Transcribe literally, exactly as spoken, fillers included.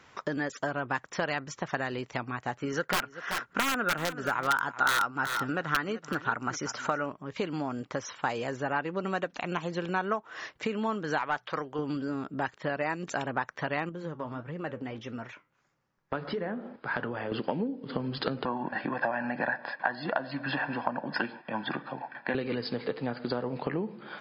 نصر بكتيريا بستفعلي تيماتات يذكر برهان برهب زعبا أطعمات مدهانيت نفارماسيست فلو فيلمون تسفايا زراريبون مدبت عنا حيزلنا له فيلمون بزعبا ترقم بكتيريان نصر بكتيريان بزهبو مبرهي مدبنا يجمر بكتيريا بحد واحد يزقمو ثم أنتو حيوة وعين نجارات عزي عزي بزح بزخانة أطري يوم زرقوا قال جلس نفتتنيات كزارهم كله